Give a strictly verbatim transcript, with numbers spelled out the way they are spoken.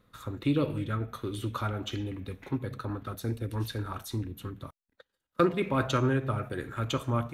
խնդիրը ու իրանք զուգարանչելնելու դեպքում պետք է մտածեն, թե ոնց են հարցին լուծում տալ։ Խնդրի պատճառները տարբեր են, հաճախ մարդիկ